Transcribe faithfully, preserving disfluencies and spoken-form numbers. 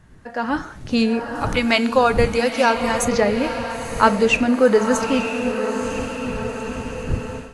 कहा कि अपने मैन को ऑर्डर दिया कि आप यहाँ से जाइए, आप दुश्मन को रेजिस्ट कीजिए।